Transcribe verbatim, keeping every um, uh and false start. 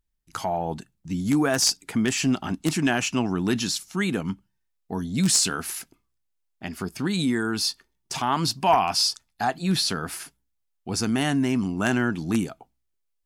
called the U S Commission on International Religious Freedom, or U S C I R F, and for three years, Tom's boss at U S C I R F was a man named Leonard Leo.